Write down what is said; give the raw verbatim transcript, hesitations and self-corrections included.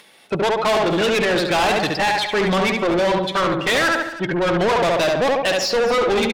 The book called The Millionaire's Guide to Tax-Free Money for Long-Term Care. You can learn more about that book at silver, well, you